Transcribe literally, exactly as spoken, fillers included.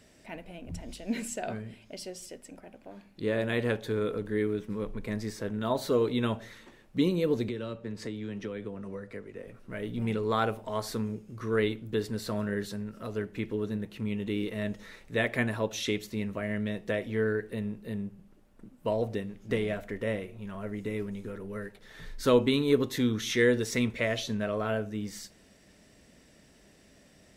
kind of paying attention. So right. it's just, it's incredible. Yeah, and I'd have to agree with what Mackenzie said. And also, you know, being able to get up and say you enjoy going to work every day, right? You meet a lot of awesome, great business owners and other people within the community, and that kind of helps shapes the environment that you're in, in involved in day after day, you know, every day when you go to work. So being able to share the same passion that a lot of these